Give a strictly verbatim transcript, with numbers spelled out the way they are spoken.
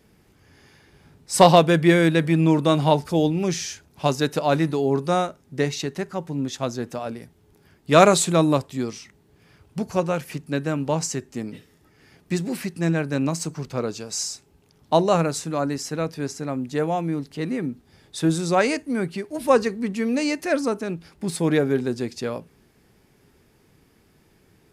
Sahabe bir öyle bir nurdan halka olmuş. Hazreti Ali de orada dehşete kapılmış Hazreti Ali. Ya Resulallah diyor, bu kadar fitneden bahsettin. Biz bu fitnelerden nasıl kurtaracağız? Allah Resulü aleyhissalatü vesselam cevamiül kelim, sözü zayi etmiyor ki, ufacık bir cümle yeter zaten bu soruya verilecek cevap.